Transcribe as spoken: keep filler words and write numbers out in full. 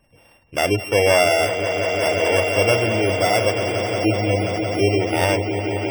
معلش هو الشباب اللي بعدك ابني غير العام